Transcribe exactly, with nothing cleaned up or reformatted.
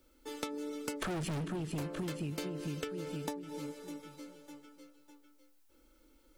Preview, preview, preview, preview, preview, preview.